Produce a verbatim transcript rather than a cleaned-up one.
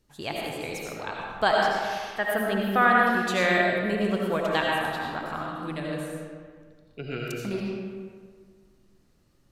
F A series for a while. But that's something far in the future. Maybe look forward to that at Splashdown dot com. Who knows? Mm-hmm.